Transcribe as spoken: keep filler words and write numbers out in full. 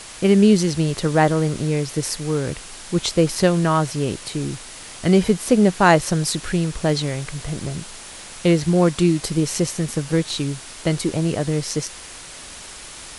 It amuses me to rattle in ears this word, which they so nauseate to, and if it signifies some supreme pleasure and contentment, it is more due to the assistance of virtue than to any other assistance.